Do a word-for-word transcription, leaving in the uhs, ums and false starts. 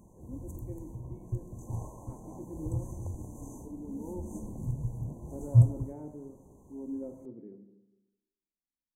Uma pequena investida, cinquenta milhões, um milhão novo, para alargar a unidade de Fabril.